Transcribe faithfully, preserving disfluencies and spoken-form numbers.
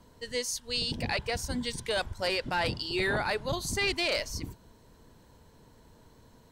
this week. I guess I'm just gonna play it by ear. I will say this. If